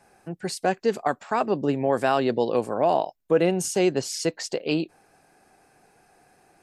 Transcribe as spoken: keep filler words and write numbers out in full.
perspective are probably more valuable overall. But in, say, the six to eight